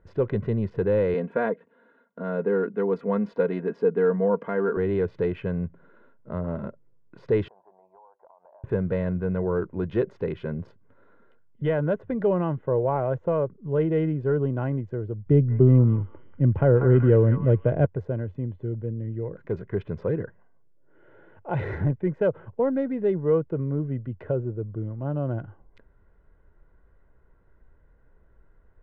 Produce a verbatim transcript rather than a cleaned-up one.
still continues today. In fact, uh, there there was one study that said there are more pirate radio station uh, stations in New York on the F M band than there were legit stations. Yeah, and that's been going on for a while. I saw late eighties, early nineties, there was a big boom in pirate radio, and like the epicenter seems to have been New York. Because of Christian Slater. I, I think so. Or maybe they wrote the movie because of the boom. I don't know.